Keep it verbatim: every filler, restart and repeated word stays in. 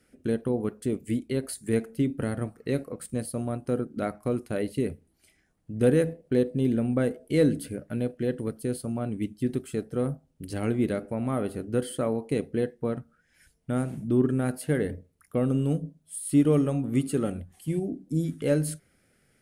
પ્લેટો વચ્ચે વી એક્સ વેગથી પ્રારંભ એક અક્ષને સમાંતર દાખલ થાય છે। દરેક પ્લેટની લંબાઈ એલ છે અને પ્લેટ વચ્ચે સમાન વિદ્યુત ક્ષેત્ર જાળવી રાખવામાં આવે છે। દર્શાવો કે પ્લેટ પરના દૂરના છેડે કણનું શિરોલંબ વિચલન ક્યુ ઈ એલ